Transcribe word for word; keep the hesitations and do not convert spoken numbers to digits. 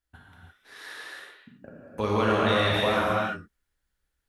Pues bueno, eh, Juan,